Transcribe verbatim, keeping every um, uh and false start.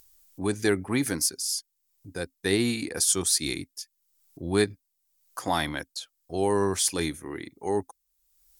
with their grievances that they associate with climate or slavery or